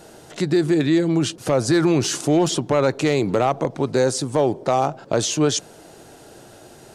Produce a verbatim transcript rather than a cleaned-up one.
que deveríamos fazer um esforço para que a Embrapa pudesse voltar às suas